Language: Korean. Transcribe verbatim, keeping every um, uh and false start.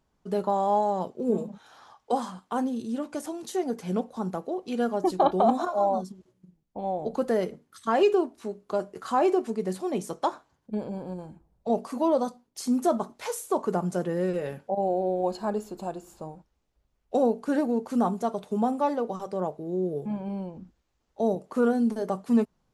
내가 어 음. 와 아니 이렇게 성추행을 대놓고 한다고? 이래 가지고 너무 화가 어, 나서 어 어. 그때 가이드북가 가이드북이 내 손에 있었다? 응응응. 어 그걸로 나 진짜 막 팼어 그 남자를. 어, 잘했어, 잘했어. 어 그리고 그 남자가 도망가려고 하더라고. 응응. 어 그랬는데 나 그냥